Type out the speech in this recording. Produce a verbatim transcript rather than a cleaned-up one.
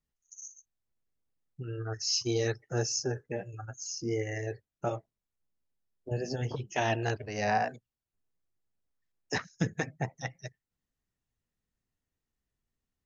No es cierto, eso que no es cierto. No eres mexicana real.